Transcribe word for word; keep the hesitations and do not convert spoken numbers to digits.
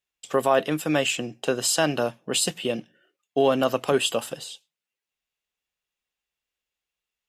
provide information to the sender, recipient, or another post office.